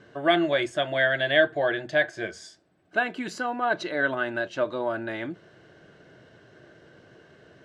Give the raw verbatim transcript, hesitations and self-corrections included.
a runway somewhere in an airport in Texas. Thank you so much, airline that shall go unnamed.